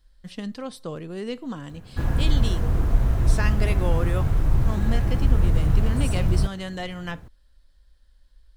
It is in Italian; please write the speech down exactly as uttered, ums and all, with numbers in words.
centro storico dei Decumani, e lì San Gregorio, un mercatino vivente, quindi non è che hai bisogno di andare in una